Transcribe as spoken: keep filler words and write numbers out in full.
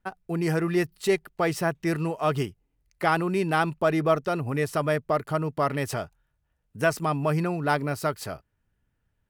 उनीहरूले चेक पैसा तिर्नुअघि कानुनी नाम परिवर्तन हुने समय पर्खनु पर्नेछ, जसमा महिनौँ लाग्न सक्छ।